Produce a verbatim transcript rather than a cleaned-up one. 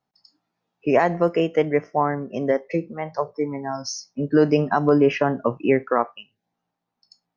He advocated reform in the treatment of criminals, including abolition of ear cropping.